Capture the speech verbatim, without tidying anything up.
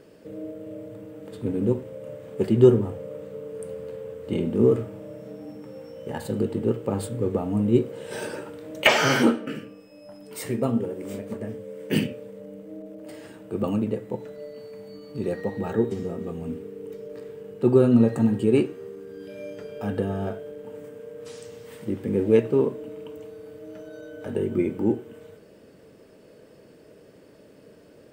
Terus gue duduk, gue tidur bang. Tidur, biasa gue tidur, pas gue bangun di Sri bang udah lagi ngelek badan. Gue bangun di Depok, di Depok baru udah bangun. Tuh gue ngeliat kanan kiri, ada di pinggir gue tuh ada ibu-ibu